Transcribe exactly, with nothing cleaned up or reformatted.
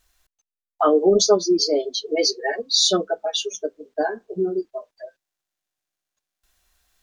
Alguns dels dissenys més grans són capaços de portar un helicòpter.